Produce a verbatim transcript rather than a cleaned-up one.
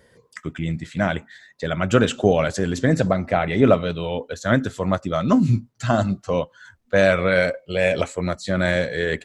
con i clienti finali. Cioè la maggiore scuola, cioè l'esperienza bancaria, io la vedo estremamente formativa, non tanto per le, la formazione eh,